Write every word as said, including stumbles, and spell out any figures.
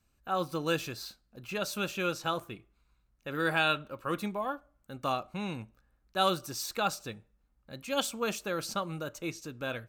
That was delicious. I just wish it was healthy. Have you ever had a protein bar and thought, hmm, that was disgusting. I just wish there was something that tasted better.